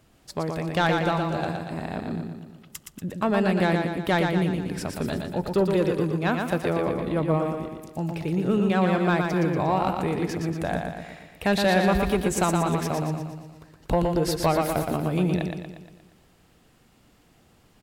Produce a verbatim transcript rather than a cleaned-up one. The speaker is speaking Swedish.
varit en guidande eh, ja, men en guide, guidning liksom för mig. Och då blev det unga, för att jag jobbade omkring unga och jag märkte hur det var, att det liksom inte, kanske man fick inte samma liksom pondus bara för att man var yngre.